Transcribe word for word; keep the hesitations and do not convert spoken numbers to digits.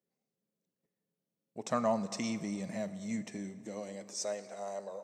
We'll turn on the T V and have YouTube going at the same time, or